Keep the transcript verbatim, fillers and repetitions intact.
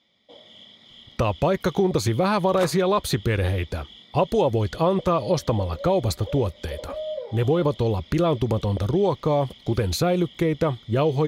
Taa paikkakuntasi vähävaraisia lapsiperheitä. Apua voit antaa ostamalla kaupasta tuotteita. Ne voivat olla pilaantumatonta ruokaa, kuten säilykkeitä, jauhoja